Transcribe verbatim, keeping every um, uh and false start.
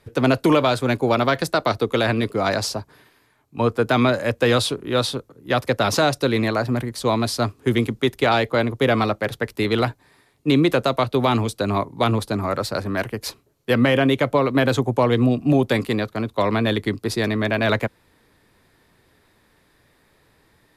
tämmöinen tulevaisuuden kuvana, vaikka se tapahtuu kyllä ihan nykyajassa. Mutta tämä, että jos, jos jatketaan säästölinjalla esimerkiksi Suomessa hyvinkin pitkiä aikoja niin kuin pidemmällä perspektiivillä, niin mitä tapahtuu vanhustenho, vanhustenhoidossa esimerkiksi? Ja meidän ikäpolvi, meidän sukupolvi mu, muutenkin, jotka on nyt kolme nelikymppisiä, niin meidän eläke